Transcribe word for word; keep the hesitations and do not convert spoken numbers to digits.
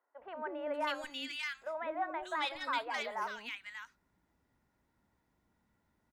พิมพ์วันนี้หรือยังรู้ไหมเรื่องในกลายเป็นข่าวใหญ่ไปแล้ว